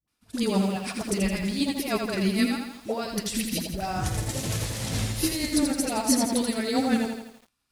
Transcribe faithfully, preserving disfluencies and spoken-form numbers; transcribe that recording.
ايوا ملاحظه ارهابيين في اوكالهم والتشويه في تونس العاصمه العاصمه اليوم